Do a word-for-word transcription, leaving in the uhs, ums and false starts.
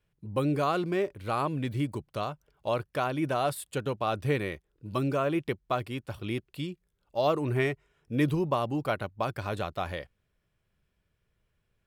بنگال میں، رام ندھی گپتا اور کالیداس چٹوپادھے نے بنگالی ٹپا کی تخلیق کی اور انہیں ندھو بابو کا ٹپا کہا جاتا ہے۔